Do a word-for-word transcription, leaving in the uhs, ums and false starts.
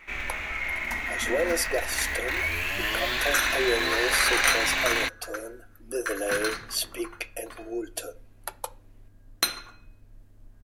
As well as Gaston, the content areas such as Allerton, Netherley, Speke and Woolton.